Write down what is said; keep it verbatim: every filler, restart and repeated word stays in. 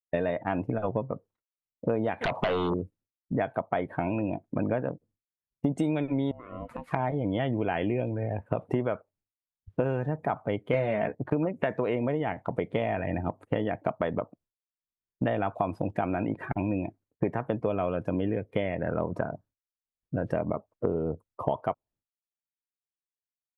หลาย ๆ อันที่เราก็แบบ เออ อยากกลับไป อยากกลับไปอีกครั้งหนึ่งอะ มันก็จะ จริง ๆ มันมี คล้าย ๆ อย่างเงี้ยอยู่หลายเรื่องเลยอะครับ ที่แบบ เออ ถ้ากลับไปแก้ คือไม่ แต่ตัวเองไม่ได้อยากกลับไปแก้อะไรนะครับ แค่อยากกลับไปแบบ ได้รับความทรงจำนั้นอีกครั้งหนึ่งอะ คือถ้าเป็นตัวเรา เราจะไม่เลือกแก้ แต่เราจะ เราจะแบบ เออ ขอกลับ